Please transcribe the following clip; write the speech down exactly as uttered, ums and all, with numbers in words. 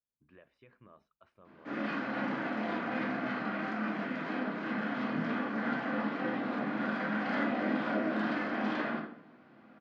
Для всех нас основное.